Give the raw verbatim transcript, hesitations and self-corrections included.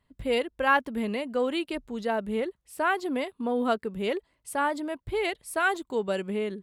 फेर प्रात भेने गौरी के पूजा भेल, साँझमे मउहक भेल, साँझमे फेर साँझ कोबर भेल।